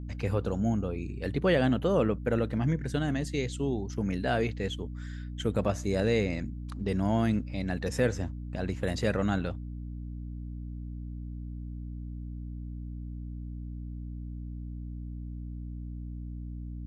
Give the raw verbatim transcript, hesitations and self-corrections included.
es que es otro mundo y el tipo ya ganó todo, lo- pero lo que más me impresiona de Messi es su, su humildad, ¿viste? Su, su capacidad de, de no en- enaltecerse, a diferencia de Ronaldo.